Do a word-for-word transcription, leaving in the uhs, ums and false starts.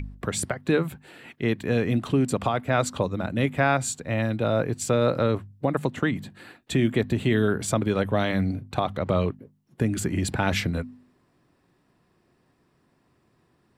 perspective. It uh, includes a podcast called The Matinee Cast, and uh, it's a, a wonderful treat to get to hear somebody like Ryan talk about things that he's passionate